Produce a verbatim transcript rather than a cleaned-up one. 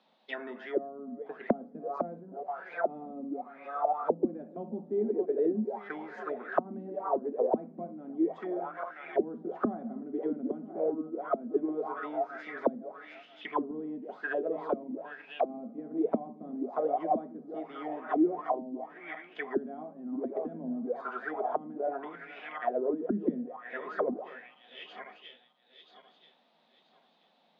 Image synthesizer. Um, hopefully that's helpful to you. If it is, please leave a comment or hit the like button on YouTube or subscribe. I'm going to be doing a bunch more uh, demos of these. It seems like people are really interested in them. So uh, if you have any thoughts on something you'd like to see the unit do, I'll figure it out and I'll make a demo of it. So just leave a comment underneath, and I really appreciate it. Thank you so much.